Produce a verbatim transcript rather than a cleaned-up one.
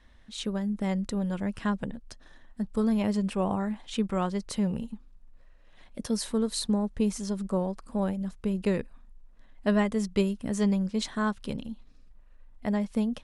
She went then to another cabinet, and pulling out a drawer, she brought it to me. It was full of small pieces of gold coin of Pegu, about as big as an English half-guinea, and I think